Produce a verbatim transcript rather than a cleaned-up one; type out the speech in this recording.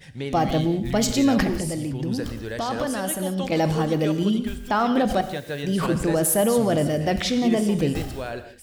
ಪಾತವು ಪಶ್ಚಿಮ ಘಟ್ಟದಲ್ಲಿದ್ದು ಪಾಪನಾಸನಂ ಕೆಳಭಾಗದಲ್ಲಿ ತಾಮ್ರಪರ್ವತ ಹುಟ್ಟುವ ಸರೋವರದ ದಕ್ಷಿಣದಲ್ಲಿದೆ.